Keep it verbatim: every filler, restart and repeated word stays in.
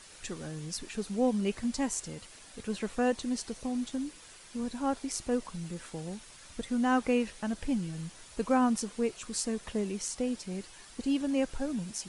arose, which was warmly contested. It was referred to Mister Thornton, who had hardly spoken before, but who now gave an opinion, the grounds of which were so clearly stated that even the opponents